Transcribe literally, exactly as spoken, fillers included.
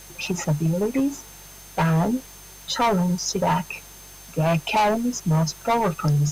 his abilities, Pan challenges Jack, the Academy's most powerful